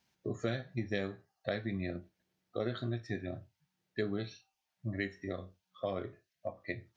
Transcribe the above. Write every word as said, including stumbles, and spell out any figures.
Bwffe, iddew, daufiniog, goruwch y naturiol, dywyll, enghreifftiol, choed, hopcyn